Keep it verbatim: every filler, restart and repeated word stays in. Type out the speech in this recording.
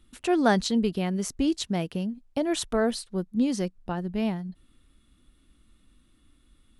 After luncheon began the speech-making, interspersed with music by the band.